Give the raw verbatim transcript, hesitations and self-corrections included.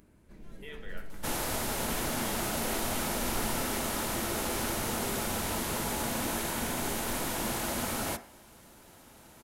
Nie brak.